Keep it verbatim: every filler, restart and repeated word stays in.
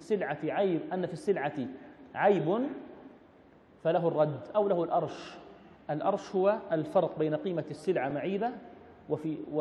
السلعة عيب أن في السلعة عيب فله الرد أو له الأرش. الأرش هو الفرق بين قيمة السلعة معيبة وفي